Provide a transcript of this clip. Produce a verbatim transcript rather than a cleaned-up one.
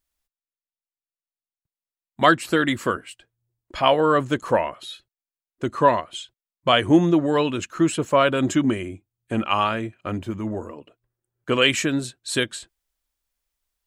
March thirty-first. Power of the Cross. The cross, by whom the world is crucified unto me, and I unto the world. Galatians six